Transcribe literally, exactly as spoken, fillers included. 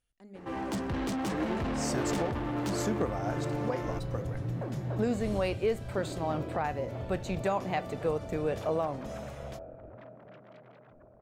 Sensible, supervised weight loss program. Losing weight is personal and private, but you don't have to go through it alone.